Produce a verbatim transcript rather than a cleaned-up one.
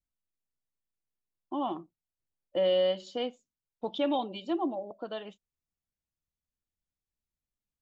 Aa, ee, şey Pokemon diyeceğim ama o kadar eski.